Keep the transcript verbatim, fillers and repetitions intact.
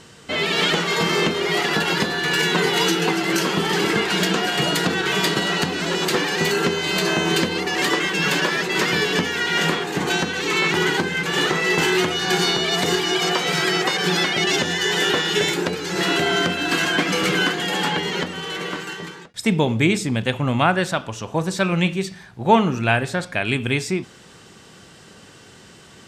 Στην πομπή συμμετέχουν ομάδες από Σοχό Θεσσαλονίκης, Γόνους Λάρισσας, Καλή Βρύση,